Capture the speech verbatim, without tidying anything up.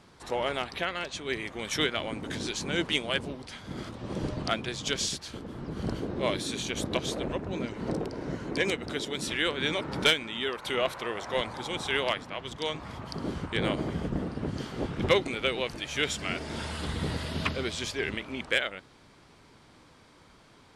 And I can't actually go and show you that one because it's now been levelled and it's just, well, it's just, just dust and rubble now. Mainly because once they realised, they knocked it down a year or two after I was gone, because once they realised I was gone, you know, the building had outlived its use, man. It was just there to make me better.